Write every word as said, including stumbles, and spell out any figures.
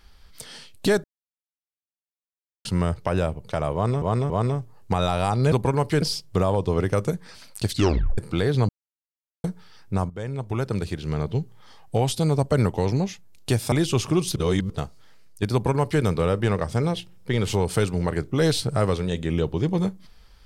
Και με παλιά καραβάνα, βάνα, βάνα, μαλαγάνε. Το πρόβλημα ποιο είναι. Μπράβο, το βρήκατε. Και φτιάχνει place να, να μπαίνει, να πουλέται με τα χειρισμένα του, ώστε να τα παίρνει ο κόσμος και θα λύσει το Scrooge στην eBay. Γιατί το πρόβλημα ποιο ήταν τώρα. Πήγαινε ο καθένας, πήγαινε στο Facebook Marketplace, έβαζε μια αγγελία οπουδήποτε